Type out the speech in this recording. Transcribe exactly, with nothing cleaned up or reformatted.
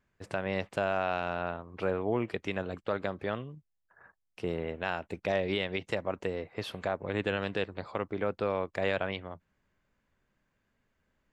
También está Red Bull, que tiene al actual campeón, que nada, te cae bien, ¿viste? Aparte es un capo, es literalmente el mejor piloto que hay ahora mismo.